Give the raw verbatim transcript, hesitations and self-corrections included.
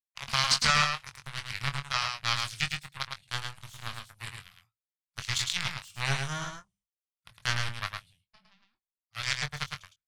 Otázka je jednoduchá. Nás vždy to platí. To se na nás běhá. Takže řešíme smlouvu, která platí. A jak je to